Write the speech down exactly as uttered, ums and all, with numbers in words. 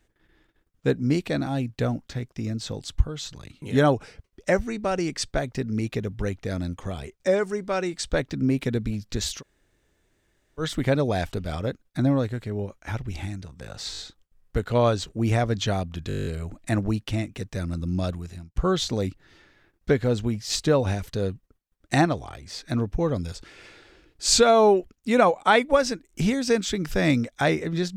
that Mika and I don't take the insults personally. Yeah. You know, everybody expected Mika to break down and cry. Everybody expected Mika to be distraught. First, we kind of laughed about it, and then we're like, okay, well, how do we handle this? Because we have a job to do, and we can't get down in the mud with him personally because we still have to analyze and report on this. So, you know, I wasn't, here's the interesting thing. I just